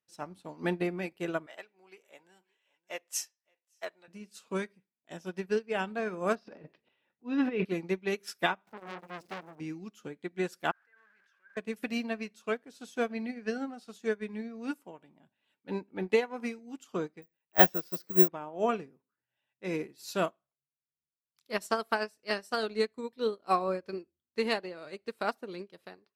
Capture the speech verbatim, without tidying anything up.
Samsung, men det med gælder med alt muligt andet, at, at når de er trygge, altså det ved vi andre jo også, at udviklingen, det bliver ikke skabt, når vi er utrygge, det bliver skabt, og det er fordi, når vi er trygge, så søger vi nye viden, og så søger vi nye udfordringer. Men, men der, hvor vi er utrygge, altså så skal vi jo bare overleve. Øh, så Jeg sad faktisk, jeg sad jo lige og googlede, og øh, den, det her det er jo ikke det første link, jeg fandt.